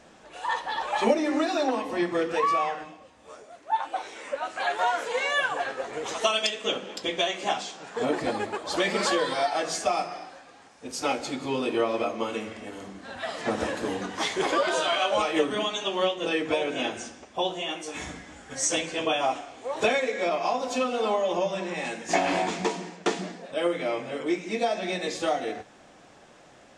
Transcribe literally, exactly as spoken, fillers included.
So what do you really want for your birthday, Tom? I thought I made it clear. Big bag of cash. Okay. Just making sure. I, I just thought it's not too cool that you're all about money, you know. It's not that cool. Sorry, I want everyone in the world to hold better hands. Than hold hands and sing Kumbaya. There you go. All the children in the world holding hands. There we go. There, we, you guys are getting it started.